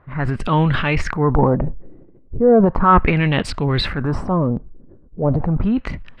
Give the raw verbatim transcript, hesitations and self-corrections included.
It has its own high scoreboard. Here are the top internet scores for this song. Want to compete?